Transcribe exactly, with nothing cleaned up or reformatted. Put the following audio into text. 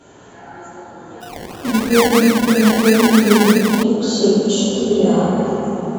икс четыре а